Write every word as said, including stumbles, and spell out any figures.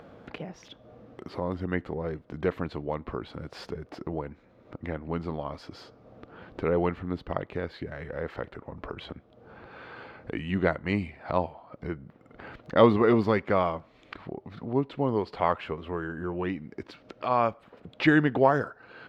Podcast. As long as they make the life, the difference of one person, it's it's a win. Again, wins and losses. Did I win from this podcast? Yeah, I, I affected one person. You got me. Hell, it, I was. It was like uh, what's one of those talk shows where you're, you're waiting? It's uh, Jerry Maguire.